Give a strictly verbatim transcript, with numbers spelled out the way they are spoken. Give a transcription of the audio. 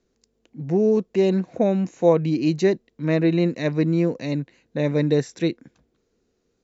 Bo Tien Home for the Aged Merryn Avenue and Lavender Street